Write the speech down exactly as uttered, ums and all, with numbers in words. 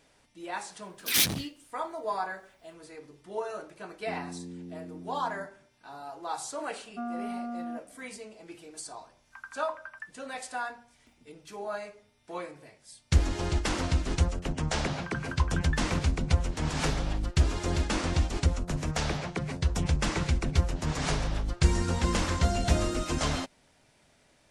The acetone took heat from the water and was able to boil and become a gas, and the water uh, lost so much heat that it ended up freezing and became a solid. So, until next time, enjoy boiling things.